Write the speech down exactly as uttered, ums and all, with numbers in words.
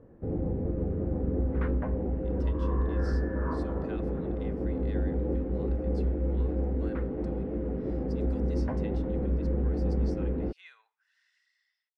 Intention is so powerful in every area of your life. It's your why. Why am I doing it? So you've got this intention, you've got this process, and you're starting to heal.